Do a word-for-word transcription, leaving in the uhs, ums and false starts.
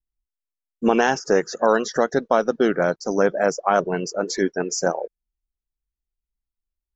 Monastics are instructed by the Buddha to live as islands unto themselves.